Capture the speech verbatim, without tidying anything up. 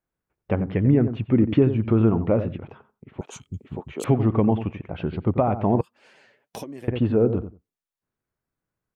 qui a, qui a mis un petit peu les pièces du puzzle en place et dit il faut, il faut, que, il faut que je commence tout de suite là, je ne peux pas attendre. Premier épisode,